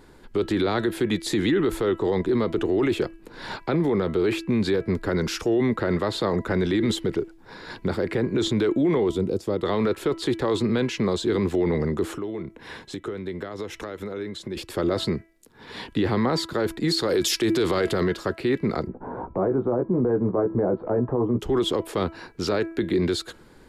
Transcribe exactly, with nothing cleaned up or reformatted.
wird die Lage für die Zivilbevölkerung immer bedrohlicher. Anwohner berichten, sie hätten keinen Strom, kein Wasser und keine Lebensmittel. Nach Erkenntnissen der UNO sind etwa dreihundertvierzigtausend Menschen aus ihren Wohnungen geflohen. Sie können den Gazastreifen allerdings nicht verlassen. Die Hamas greift Israels Städte weiter mit Raketen an. Beide Seiten melden weit mehr als tausend Todesopfer seit Beginn des Krieges.